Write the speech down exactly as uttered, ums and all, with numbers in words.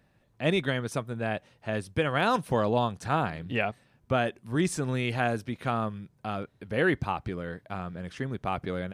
Enneagram is something that has been around for a long time. Yeah. But recently has become uh, very popular um, and extremely popular. And